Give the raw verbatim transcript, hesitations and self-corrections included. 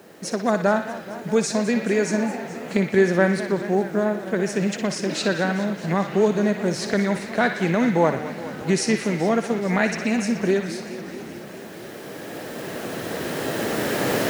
Isso é aguardar a posição da empresa, né? Que a empresa vai nos propor para ver se a gente consegue chegar num, num acordo, né? Para esse caminhão ficar aqui, não embora. Porque se for embora, foi mais de quinhentos empregos.